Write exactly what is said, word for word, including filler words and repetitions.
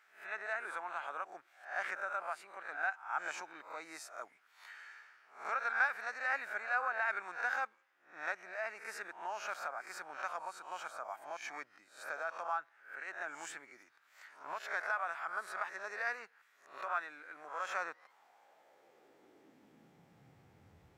النادي الاهلي زي ما قلت لحضراتكم اخر ثلاث اربع سنين كره الماء عامله شغل كويس قوي. كره الماء في النادي الاهلي الفريق الاول لاعب المنتخب، النادي الاهلي كسب اتناشر سبعة، كسب منتخب مصر اتناشر سبعة في ماتش ودي استعداد طبعا فرقتنا للموسم الجديد. الماتش كان اتلعب على حمام سباحه النادي الاهلي، وطبعا المباراه شهدت